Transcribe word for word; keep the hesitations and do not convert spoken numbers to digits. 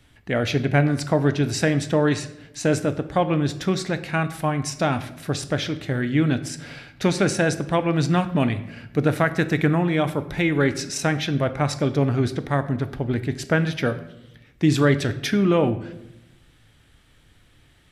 The Irish Independent's coverage of the same story says that the problem is TUSLA can't find staff for special care units. TUSLA says the problem is not money, but the fact that they can only offer pay rates sanctioned by Paschal Donohoe's Department of Public Expenditure. These rates are too low